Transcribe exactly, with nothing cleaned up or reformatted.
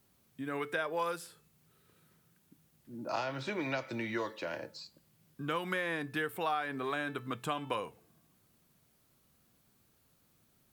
You know what that was? I'm assuming not the New York Giants. No man dare fly in the land of Matumbo.